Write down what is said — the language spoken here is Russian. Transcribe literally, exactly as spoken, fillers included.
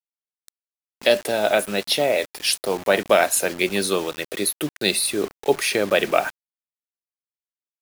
Это означает, что борьба с организованной преступностью — общая борьба.